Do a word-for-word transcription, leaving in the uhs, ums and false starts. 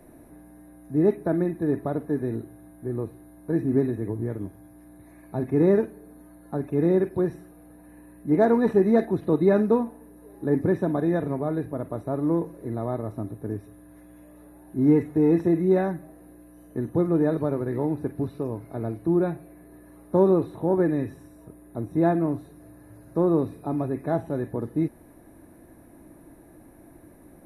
directamente de parte del, de los tres niveles de gobierno. Al querer, al querer, pues, llegaron ese día custodiando la empresa Mareas Renovables para pasarlo en la barra Santa Teresa. Y este ese día el pueblo de Álvaro Obregón se puso a la altura, todos jóvenes, ancianos, todos amas de casa, deportistas.